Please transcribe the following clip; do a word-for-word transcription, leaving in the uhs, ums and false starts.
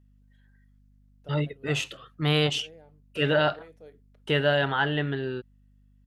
طب طيب، ال... قشطة، طب ماشي. ايه يا عم؟ كده. ايه طيب؟ كده يا معلم،